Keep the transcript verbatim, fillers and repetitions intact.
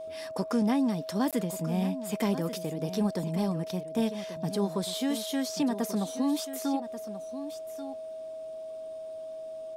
国内外問わずですね、世界で起きている出来事に目を向けて、まあ、情報収集し、またその本質を